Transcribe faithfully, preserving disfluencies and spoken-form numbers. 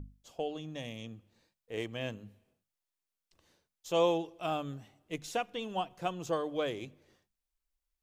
holy name, amen. So, um, accepting what comes our way